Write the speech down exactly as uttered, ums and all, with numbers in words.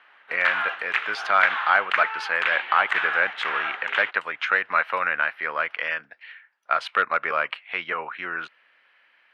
And at this time, I would like to say that I could eventually effectively trade my phone in, I feel like, and uh, Sprint might be like, hey, yo, here's